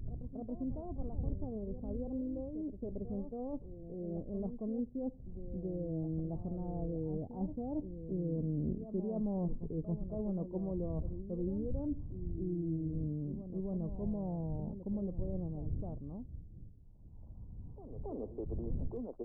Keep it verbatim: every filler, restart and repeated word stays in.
Representado por la fuerza de Javier Milei, se presentó eh, en los comicios de la jornada de ayer. Eh, queríamos eh, consultar, bueno, cómo lo, lo vivieron y, y bueno, cómo, cómo lo pueden analizar, ¿no? Bueno, se presentó una